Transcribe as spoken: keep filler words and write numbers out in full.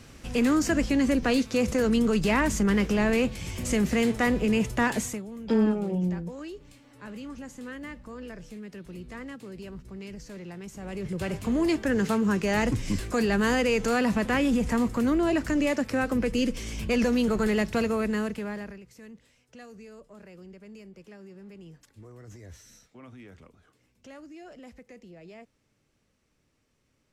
En once regiones del país que este domingo ya, semana clave, se enfrentan en esta segunda vuelta. Hoy abrimos la semana con la región metropolitana, podríamos poner sobre la mesa varios lugares comunes, pero nos vamos a quedar con la madre de todas las batallas y estamos con uno de los candidatos que va a competir el domingo con el actual gobernador que va a la reelección, Claudio Orrego, independiente. Claudio, bienvenido. Muy buenos días. Buenos días, Claudio. Claudio, la expectativa ya...